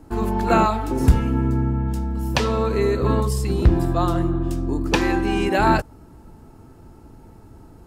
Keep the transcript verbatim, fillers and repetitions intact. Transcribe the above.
Of clouds, I thought it all seemed fine. Well, clearly that